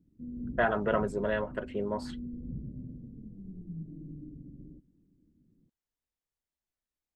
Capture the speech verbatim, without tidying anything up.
فعلا بيراميدز مالية محترفين مصر.